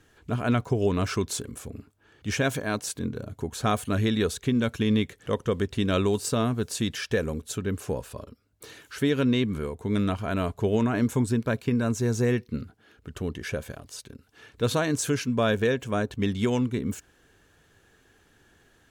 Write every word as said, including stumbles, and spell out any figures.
nach einer Corona-Schutzimpfung. Die Chefärztin der Cuxhavener Helios Kinderklinik, Doktor Bettina Lotzer, bezieht Stellung zu dem Vorfall. Schwere Nebenwirkungen nach einer Corona-Impfung sind bei Kindern sehr selten, betont die Chefärztin. Das sei inzwischen bei weltweit Millionen Geimpften